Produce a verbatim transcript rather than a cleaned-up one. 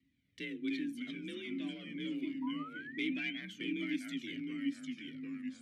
which is a million dollar movie made by an actual movie studio.